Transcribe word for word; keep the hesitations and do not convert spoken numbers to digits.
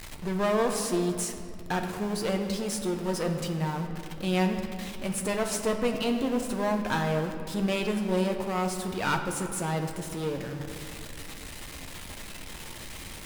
The row of seats at whose end he stood was empty now, and, instead of stepping into the thronged aisle, he made his way across to the opposite side of the theater.